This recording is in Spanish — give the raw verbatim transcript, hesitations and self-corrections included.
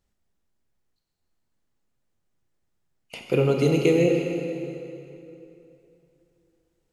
Pero no tiene que ver,